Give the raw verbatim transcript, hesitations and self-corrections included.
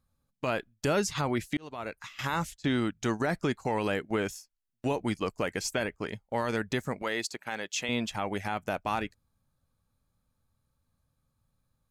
But does how we feel about it have to directly correlate with what we look like aesthetically? Or are there different ways to kind of change how we have that body?